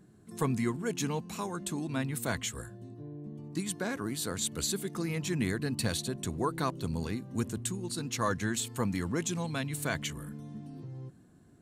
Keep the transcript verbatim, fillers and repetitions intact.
from the original power tool manufacturer. These batteries are specifically engineered and tested to work optimally with the tools and chargers from the original manufacturer.